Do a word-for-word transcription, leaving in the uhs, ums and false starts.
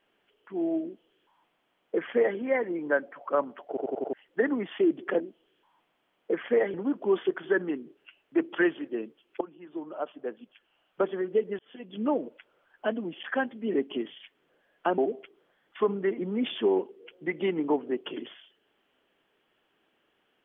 to a fair hearing and to come to court. Then we said, can a fair hearing, we cross-examine the president on his own affidavit. But the judges said no, and which can't be the case. And from the initial beginning of the case,